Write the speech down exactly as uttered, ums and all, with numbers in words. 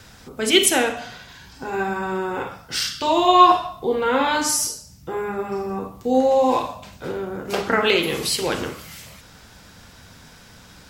позицию, что у нас по направлению сегодня.